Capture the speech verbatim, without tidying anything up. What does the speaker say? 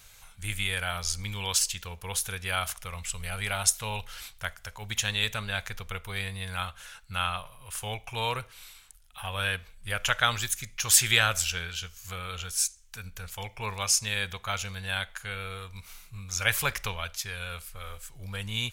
vyviera z minulosti toho prostredia, v ktorom som ja vyrástol, tak, tak obyčajne je tam nejaké to prepojenie na, na folklór, ale ja čakám vždy čosi viac, že, že, v, že ten, ten folklór vlastne dokážeme nejak e, zreflektovať e, v, v umení.